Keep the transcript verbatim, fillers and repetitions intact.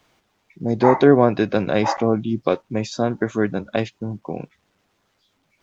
My daughter wanted an ice lolly but my son preferred an ice cream cone.